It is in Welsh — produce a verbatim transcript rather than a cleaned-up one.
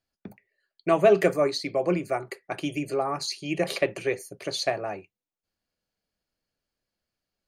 Nofel gyfoes i bobl ifanc ac iddi flas hyd a lledrith y Preseli.